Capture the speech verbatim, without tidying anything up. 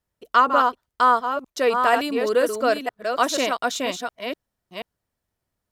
आबा आ चैताली मोरजकर अशें अशें